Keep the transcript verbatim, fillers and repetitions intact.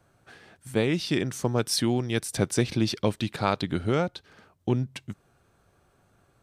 welche Information jetzt tatsächlich auf die Karte gehört und